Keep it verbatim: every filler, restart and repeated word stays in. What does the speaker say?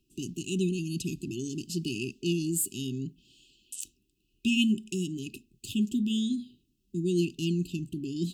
but the other one I want to talk about a little bit today is um, being um, like comfortable or really uncomfortable